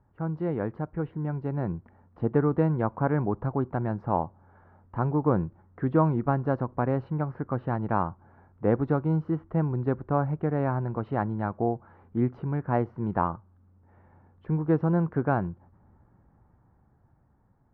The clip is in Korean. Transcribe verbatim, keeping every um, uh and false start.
현재 열차표 실명제는 제대로 된 역할을 못하고 있다면서 당국은 규정 위반자 적발에 신경 쓸 것이 아니라 내부적인 시스템 문제부터 해결해야 하는 것이 아니냐고 일침을 가했습니다. 중국에서는 그간